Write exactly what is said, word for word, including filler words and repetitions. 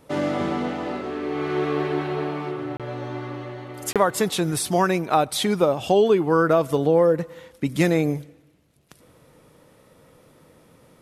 Let's give our attention this morning uh, to the holy word of the Lord, beginning